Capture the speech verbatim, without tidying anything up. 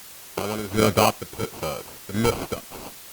I wanted to adopt the, the, the missteps.